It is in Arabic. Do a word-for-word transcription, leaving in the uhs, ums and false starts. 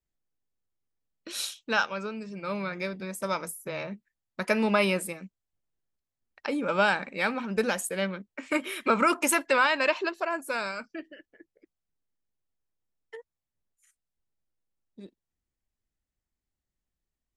لا ما اظنش ان هم جابوا الدنيا السبعة، بس آه، مكان مميز يعني. ايوه بقى يا عم، الحمد لله على السلامة. مبروك كسبت معانا رحلة لفرنسا.